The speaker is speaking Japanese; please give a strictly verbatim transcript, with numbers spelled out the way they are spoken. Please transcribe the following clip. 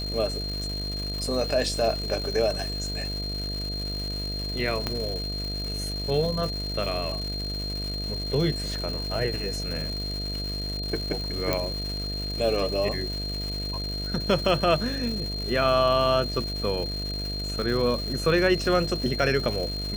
まあそんな大した額ではないですね。いやもうそうなったらもうドイツしかないですね。僕がなるほどいやーちょっとそれをそれが一番ちょっと惹かれるかも